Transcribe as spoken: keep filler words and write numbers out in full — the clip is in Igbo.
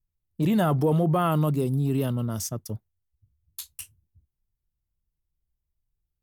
iri na abụọ mụbaa anọ ga-enye iri anọ na asatọ.